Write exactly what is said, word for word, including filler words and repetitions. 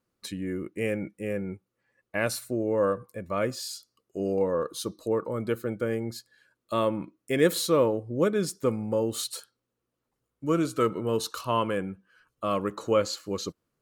to you and, and ask for advice or support on different things? Um, and if so, what is the most, what is the most common uh, request for support